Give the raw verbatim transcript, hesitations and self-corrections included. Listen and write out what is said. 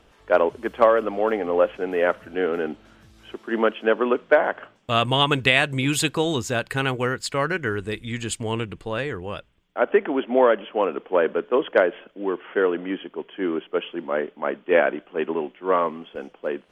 got a guitar in the morning and a lesson in the afternoon, and so pretty much never looked back. Uh, mom and dad musical, is that kind of where it started, or that you just wanted to play, or what? I think it was more I just wanted to play, but those guys were fairly musical too, especially my, my dad. He played little drums and played